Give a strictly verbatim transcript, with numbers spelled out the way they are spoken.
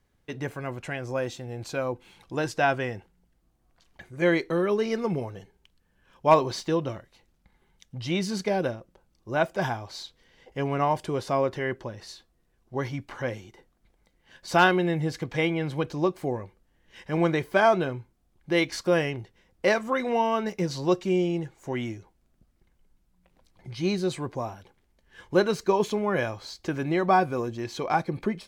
bit different of a translation. And so let's dive in. Very early in the morning, while it was still dark, Jesus got up, left the house, and went off to a solitary place where he prayed. Simon and his companions went to look for him. And when they found him, they exclaimed, "Everyone is looking for you." Jesus replied, "Let us go somewhere else to the nearby villages so I can preach